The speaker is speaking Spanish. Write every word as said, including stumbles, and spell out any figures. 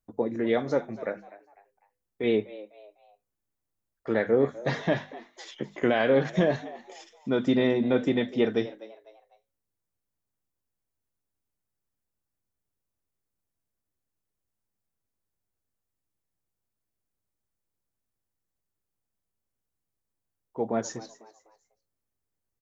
o lo llegamos a comprar. B, claro, claro, no tiene, no tiene pierde. ¿Cómo haces?